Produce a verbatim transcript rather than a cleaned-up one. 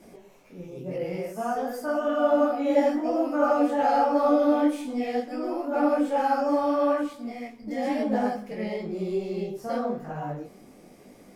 I grywał sobie długo żałośnie, długo żałośnie, gdzie nad Krynicą hali.